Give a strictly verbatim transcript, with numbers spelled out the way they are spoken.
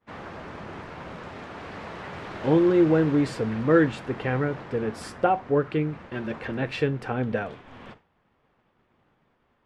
Only when we submerged the camera did it stop working and the connection timed out.